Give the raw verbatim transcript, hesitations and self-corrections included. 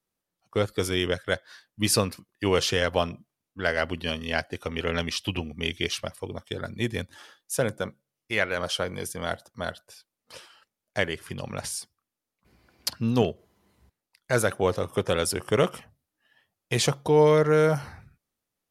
a következő évekre, viszont jó esélye van legalább ugyanannyi játék, amiről nem is tudunk még, és meg fognak jelenni idén. Szerintem érdemes megnézni, mert, mert elég finom lesz. No, ezek voltak a kötelező körök, és akkor